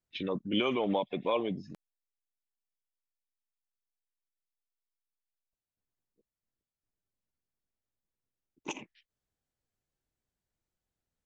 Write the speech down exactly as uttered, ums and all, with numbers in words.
Şimdi biliyor musun o muhabbet var mıydı sizin?